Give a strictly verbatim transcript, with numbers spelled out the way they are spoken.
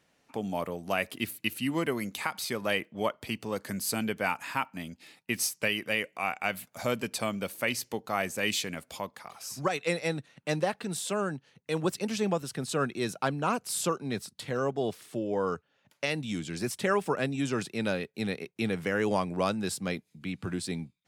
model. Like if, if you were to encapsulate what people are concerned about happening, it's they they I, I've heard the term the Facebookization of podcasts. Right. And and and that concern, and what's interesting about this concern is I'm not certain it's terrible for end users. It's terrible for end users in a in a in a very long run. This might be producing